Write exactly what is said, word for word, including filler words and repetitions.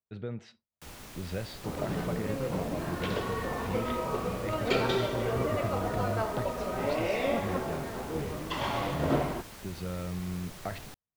Dus bent zes tot acht pakken eten, maar laten we zeggen dat er vier echt dus um, acht